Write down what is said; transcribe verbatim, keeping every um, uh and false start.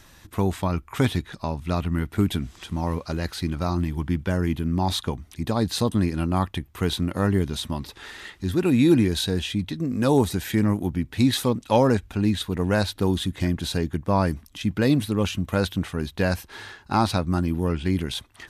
Profile critic of Vladimir Putin. Tomorrow, Alexei Navalny will be buried in Moscow. He died suddenly in an Arctic prison earlier this month. His widow Yulia says she didn't know if the funeral would be peaceful or if police would arrest those who came to say goodbye. She blames the Russian president for his death, as have many world leaders.